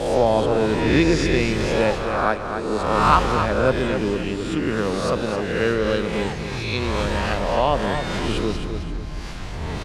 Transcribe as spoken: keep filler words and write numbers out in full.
all of the biggest things that I, I was opposite had nothing to do with being a superhero. It was something that was very relatable to anyone that had a father, which was